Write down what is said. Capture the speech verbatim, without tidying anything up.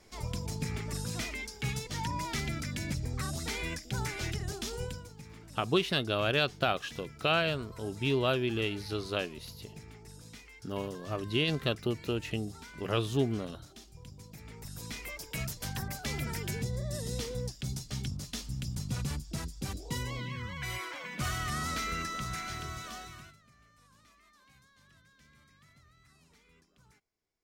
Обычно говорят так, что Каин убил Авеля из-за зависти. Но Авдеенко тут очень разумно